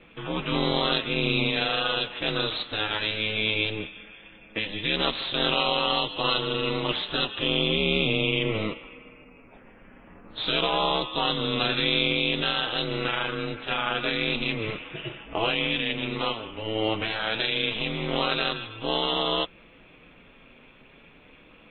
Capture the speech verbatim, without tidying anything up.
اعبدوا وإياك نستعين اهدنا الصراط المستقيم صراط الذين أنعمت عليهم غير المغضوب عليهم ولا الضالين.